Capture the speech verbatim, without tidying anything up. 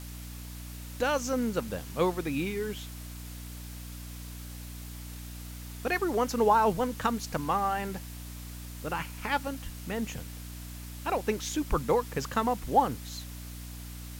Dozens of them over the years. But every once in a while, one comes to mind that I haven't mentioned. I don't think Super Dork has come up once.